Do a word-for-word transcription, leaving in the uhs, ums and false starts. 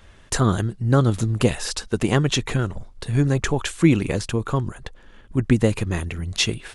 time, none of them guessed that the amateur colonel, to whom they talked freely as to a comrade, would be their commander-in-chief.